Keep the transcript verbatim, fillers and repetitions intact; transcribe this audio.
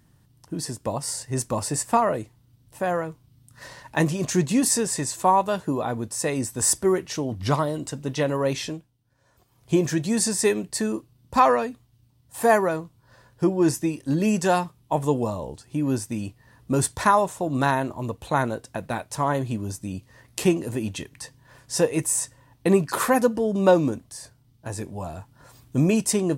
Who's his boss? His boss is Pharaoh. Pharaoh. And he introduces his father, who I would say is the spiritual giant of the generation. He introduces him to Paro, Pharaoh, who was the leader of the world. He was the most powerful man on the planet at that time. He was the king of Egypt. So it's an incredible moment, as it were, the meeting of